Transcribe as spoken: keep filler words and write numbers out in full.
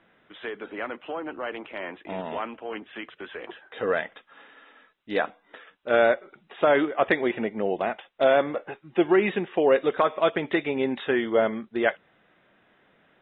said that the unemployment rate in Cairns is mm. one point six percent. Correct. Yeah. Uh, so I think we can ignore that. Um, the reason for it, look, I've, I've been digging into um, the